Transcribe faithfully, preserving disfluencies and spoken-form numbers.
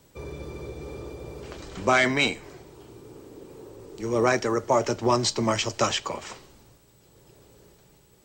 By me. You will write a report at once to Marshal Tashkov.